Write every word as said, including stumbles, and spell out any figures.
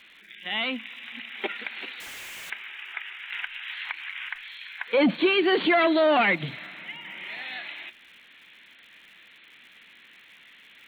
Say? Is Jesus your Lord?